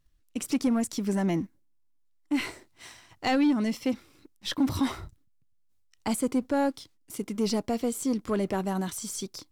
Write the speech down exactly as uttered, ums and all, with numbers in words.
Expliquez-moi ce qui vous amène. Ah oui, en effet, je comprends. À cette époque, c'était déjà pas facile pour les pervers narcissiques.